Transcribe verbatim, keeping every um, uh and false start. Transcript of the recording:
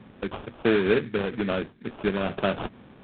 it, but you know, if you're going to